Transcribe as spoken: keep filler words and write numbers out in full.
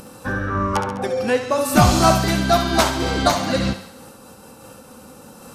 Từng ngày bao gió là tiếng đắm nặng động lịch